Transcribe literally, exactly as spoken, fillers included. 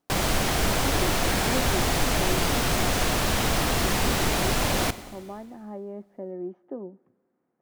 command higher salaries too.